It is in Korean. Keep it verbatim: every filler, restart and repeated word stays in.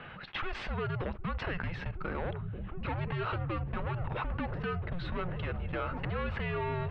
출소와는 어떤 차이가 있을까요? 경희대 한방병원 황덕상 교수와 함께합니다. 안녕하세요.